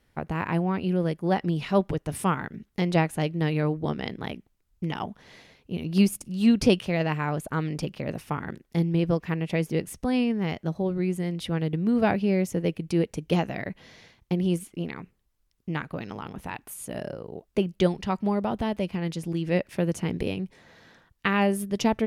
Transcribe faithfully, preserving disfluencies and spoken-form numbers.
about that. I want you to like, let me help with the farm. And Jack's like, no, you're a woman. Like, no, you know, you, you take care of the house. I'm going to take care of the farm. And Mabel kind of tries to explain that the whole reason she wanted to move out here so they could do it together. And he's, you know, not going along with that. So they don't talk more about that. They kind of just leave it for the time being. As the chapter